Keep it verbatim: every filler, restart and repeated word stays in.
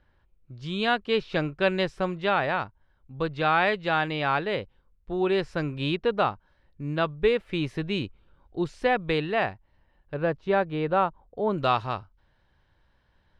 जि'यां के शंकर ने समझाया, बजाए जाने आह्‌ले पूरे संगीत दा नब्बै फीसदी उस्सै बेल्लै रचेआ गेदा होंदा हा।